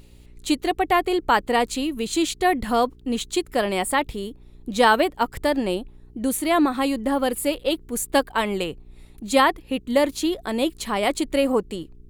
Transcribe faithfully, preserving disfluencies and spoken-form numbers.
चित्रपटातील पात्राची विशिष्ट ढब निश्चित करण्यासाठी जावेद अख्तरने दुसऱ्या महायुद्धावरचे एक पुस्तक आणले, ज्यात हिटलरची अनेक छायाचित्रे होती.